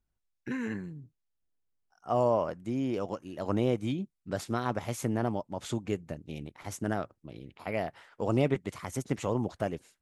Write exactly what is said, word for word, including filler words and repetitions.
اه دي أغ- الاغنيه دي بسمعها بحس ان انا م- مبسوط جدا، يعني حاسس ان انا يعني حاجه، اغنيه بت- بتحسسني بشعور مختلف.